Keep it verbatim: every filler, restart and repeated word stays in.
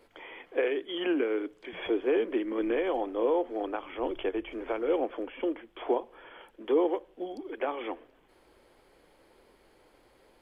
Euh, il faisait des monnaies en or ou en argent qui avaient une valeur en fonction du poids d'or ou d'argent.